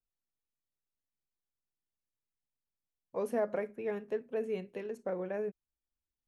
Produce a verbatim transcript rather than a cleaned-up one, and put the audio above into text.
O sea, prácticamente el presidente les pagó la...